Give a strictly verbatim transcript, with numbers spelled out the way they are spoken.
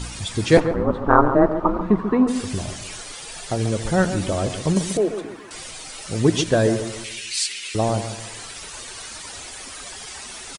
Mister Jeffrey was found dead on the fifteenth of March, having apparently died on the fourteenth, on which day she lied.